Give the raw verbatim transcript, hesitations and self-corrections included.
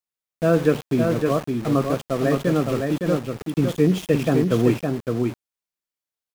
s'ha d'exercir d'acord amb el que estableixen els articles cinc-cents seixanta-vuit